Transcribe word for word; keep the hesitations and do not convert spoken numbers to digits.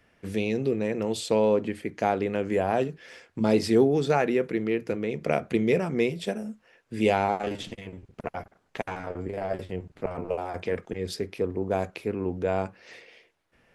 vendo, né? Não só de ficar ali na viagem, mas eu usaria primeiro também para, primeiramente era viagem para cá, viagem para lá, quero conhecer aquele lugar, aquele lugar.